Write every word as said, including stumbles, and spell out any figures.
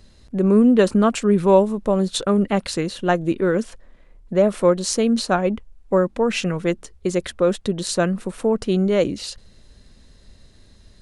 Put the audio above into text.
The Moon does not revolve upon its own axis like the Earth, therefore the same side, or a portion of it, is exposed to the Sun for fourteen days.